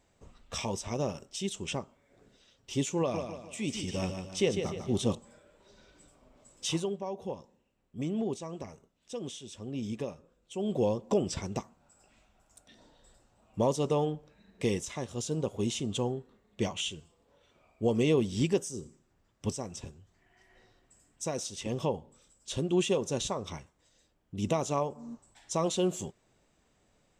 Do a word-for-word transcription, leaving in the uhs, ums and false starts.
考察的基础上，提出了具体的建党步骤，其中包括明目张胆正式成立一个中国共产党。毛泽东给蔡和森的回信中表示，我没有一个字不赞成。在此前后，陈独秀在上海，李大钊、张申府